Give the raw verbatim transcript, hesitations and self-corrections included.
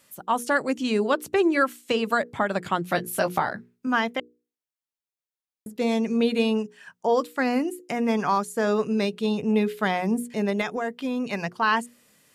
So I'll start with you. What's been your favorite part of the conference so far? My favorite has been meeting old friends and then also making new friends in the networking, in the class.